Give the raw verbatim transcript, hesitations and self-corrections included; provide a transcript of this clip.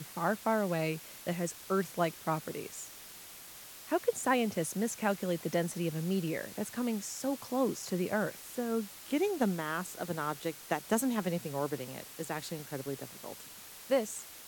far, far away that has Earth-like properties. How could scientists miscalculate the density of a meteor that's coming so close to the Earth? So getting the mass of an object that doesn't have anything orbiting it is actually incredibly difficult. This